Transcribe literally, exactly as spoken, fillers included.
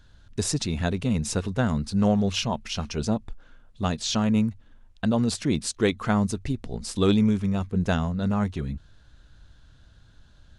The city had again settled down to normal shop shutters up, lights shining, and on the streets great crowds of people slowly moving up and down and arguing.